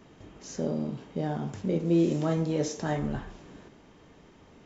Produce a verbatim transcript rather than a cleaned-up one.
so ya maybe in one year's time lah